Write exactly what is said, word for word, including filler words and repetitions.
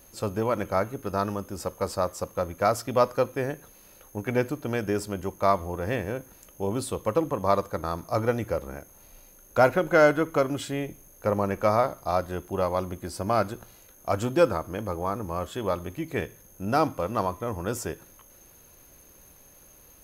सचदेवा ने कहा कि प्रधानमंत्री सबका साथ सबका विकास की बात करते हैं। उनके नेतृत्व में देश में जो काम हो रहे हैं वो विश्व पटल पर भारत का नाम अग्रणी कर रहे हैं। कार्यक्रम के आयोजक कर्म सिंह कर्मा ने कहा, आज पूरा वाल्मीकि समाज अयोध्या धाम में भगवान महर्षि वाल्मीकि के नाम पर नामांकन होने से